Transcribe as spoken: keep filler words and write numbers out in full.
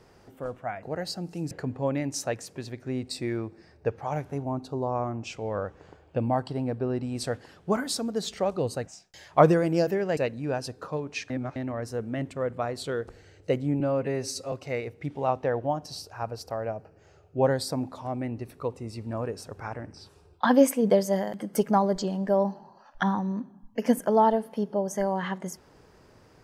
For Pride, what are some things, components like specifically to the product they want to launch or the marketing abilities, or what are some of the struggles? Like, are there any other like that you as a coach or as a mentor advisor that you notice, okay, if people out there want to have a startup, what are some common difficulties you've noticed or patterns? Obviously, there's a the technology angle um, because a lot of people say, oh, I have this